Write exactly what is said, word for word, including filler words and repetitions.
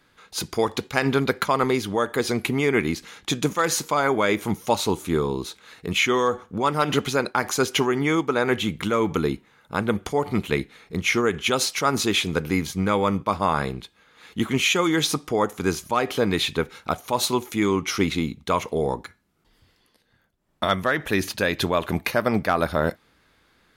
support dependent economies, workers and communities to diversify away from fossil fuels, ensure one hundred percent access to renewable energy globally, and importantly, ensure a just transition that leaves no one behind. You can show your support for this vital initiative at fossil fuel treaty dot org. I'm very pleased today to welcome Kevin Gallagher.